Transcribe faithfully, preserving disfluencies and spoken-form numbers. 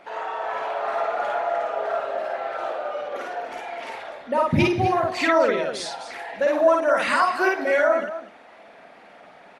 Now, people are curious. They wonder, how could Mayor